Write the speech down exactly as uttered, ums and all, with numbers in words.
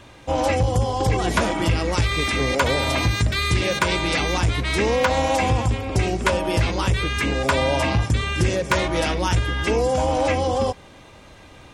Oh, baby, I like it raw. Yeah, baby, I like it raw. Oh, baby, I like it raw. Yeah, baby, I like it raw.